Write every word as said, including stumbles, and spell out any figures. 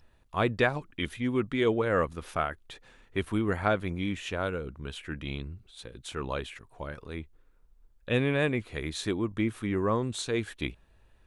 I doubt if you would be aware of the fact if we were having you shadowed, Mister Dean, said Sir Leicester quietly. And in any case, it would be for your own safety.